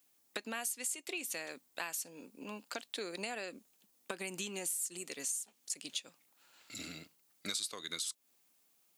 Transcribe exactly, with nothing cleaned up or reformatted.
bet mes visi tryse esam, nu, kartu, nėra pagrindinis lyderis, sakyčiau. Mhm. Nesustokit, nes